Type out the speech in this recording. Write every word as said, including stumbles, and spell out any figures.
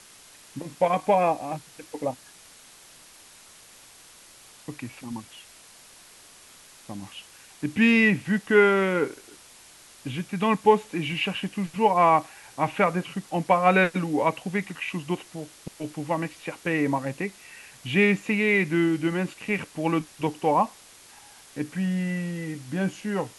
Donc, par rapport à, à cette époque-là, ok, ça marche, ça marche. Et puis, vu que j'étais dans le poste et je cherchais toujours à, à faire des trucs en parallèle ou à trouver quelque chose d'autre pour, pour pouvoir m'extirper et m'arrêter, j'ai essayé de, de m'inscrire pour le doctorat. Et puis, bien sûr,